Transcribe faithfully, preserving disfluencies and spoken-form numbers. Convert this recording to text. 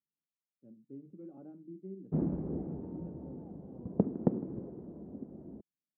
Yani benimki böyle R and B değil de.